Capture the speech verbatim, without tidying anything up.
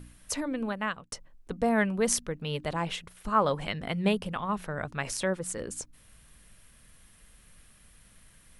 As Herman went out, the Baron whispered me that I should follow him and make an offer of my services.